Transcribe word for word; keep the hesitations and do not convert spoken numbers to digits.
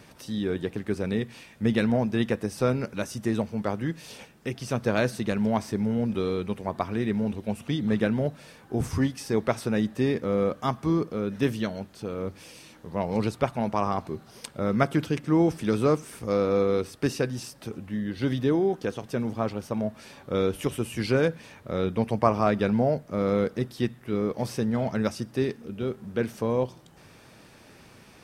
il y a quelques années, mais également Delicatessen, La Cité des Enfants perdus, et qui s'intéresse également à ces mondes dont on va parler, les mondes reconstruits, mais également aux freaks et aux personnalités euh, un peu euh, déviantes. Euh, voilà, bon, j'espère qu'on en parlera un peu. Euh, Mathieu Triclot, philosophe, euh, spécialiste du jeu vidéo, qui a sorti un ouvrage récemment euh, sur ce sujet, euh, dont on parlera également, euh, et qui est euh, enseignant à l'université de Belfort.